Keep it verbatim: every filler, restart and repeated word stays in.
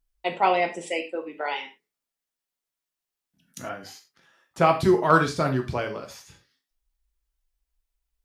I'd probably have to say Kobe Bryant. Nice. Top two artists on your playlist.